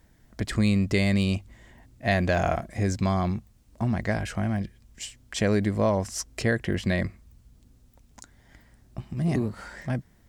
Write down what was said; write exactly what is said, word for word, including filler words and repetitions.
between Danny and uh, his mom. Oh my gosh, why am I Shelley Duvall's character's name? Oh man, Ooh. my